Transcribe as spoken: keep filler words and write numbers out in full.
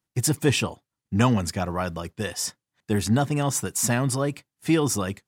It's official. No one's got a ride like this. There's nothing else that sounds like, feels like,